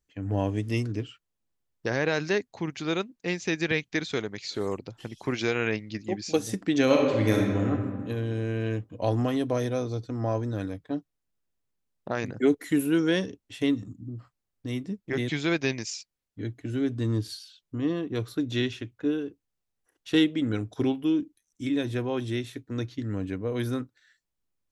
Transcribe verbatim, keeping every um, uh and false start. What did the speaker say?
Ya, mavi değildir. Ya herhalde kurucuların en sevdiği renkleri söylemek istiyor orada. Hani kurucuların rengi Çok gibisinden. basit bir cevap gibi geldi bana. Ee, Almanya bayrağı zaten mavi, ne alaka? Aynen. Gökyüzü ve şey neydi? Diğer, Gökyüzü ve deniz. gökyüzü ve deniz mi? Yoksa C şıkkı, şey bilmiyorum. Kurulduğu il acaba o C şıkkındaki il mi acaba? O yüzden